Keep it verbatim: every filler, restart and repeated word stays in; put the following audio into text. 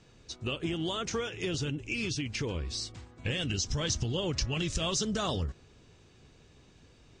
The Elantra is an easy choice and is priced below twenty thousand dollars.